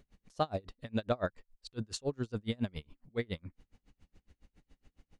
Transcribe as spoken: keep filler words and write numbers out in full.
Outside, in the dark, stood the soldiers of the enemy, waiting.